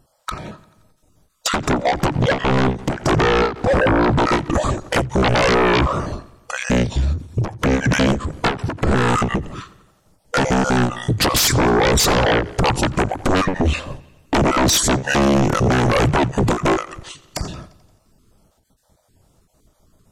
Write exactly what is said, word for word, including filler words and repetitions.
Just realized how perfect of a plan it is for me, and then I didn't do it.